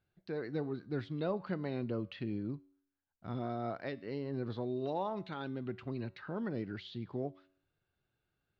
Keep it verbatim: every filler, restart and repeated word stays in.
There, there was there's no Commando two, uh, and, and there was a long time in between a Terminator sequel.